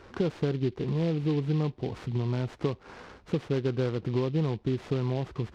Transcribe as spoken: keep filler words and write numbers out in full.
K. Sergej Tenjev zauzima posebno mesto. Sa svega devet godina upisuje Moskovski